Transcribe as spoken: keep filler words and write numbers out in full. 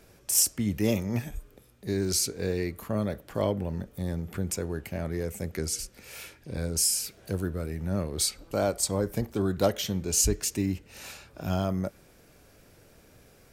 speeding is a chronic problem in Prince Edward County, I think, as, as everybody knows that. So I think the reduction to sixty, um,